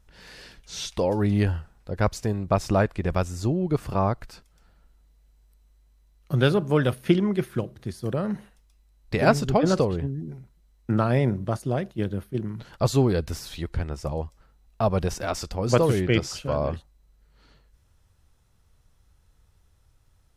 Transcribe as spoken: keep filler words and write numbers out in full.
Story. Da gab es den Buzz Lightyear, der war so gefragt. Und das, obwohl der Film gefloppt ist, oder? Der erste Toy Story? Nein, Buzz Lightyear, der Film. Ach so, ja, das ist für keine Sau. Aber das erste Toy Story, das war...